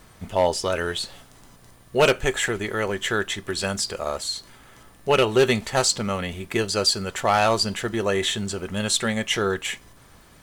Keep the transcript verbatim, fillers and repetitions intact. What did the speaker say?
In Paul's letters, what a picture of the early church he presents to us. What a living testimony he gives us in the trials and tribulations of administering a church